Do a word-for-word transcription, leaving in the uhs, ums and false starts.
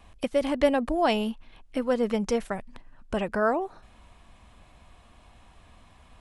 If it had been a boy, it would have been different, but a girl?